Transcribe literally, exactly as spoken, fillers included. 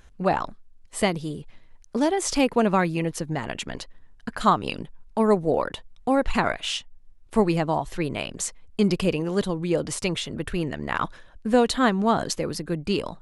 "Well," said he, "let us take one of our units of management, a commune, or a ward, or a parish, for we have all three names, indicating the little real distinction between them now, though time was there was a good deal.